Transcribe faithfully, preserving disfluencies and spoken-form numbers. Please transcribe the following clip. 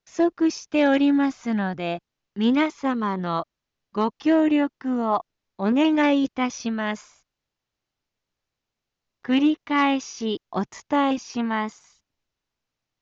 足しておりますので、皆様のご協力をお願いいたします。繰り返しお伝えします。